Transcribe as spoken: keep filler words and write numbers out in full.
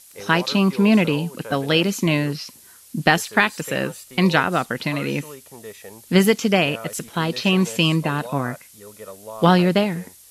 Supply chain community with the latest news, best practices, and job opportunities. Visit today at supply chain scene dot org. While you're there,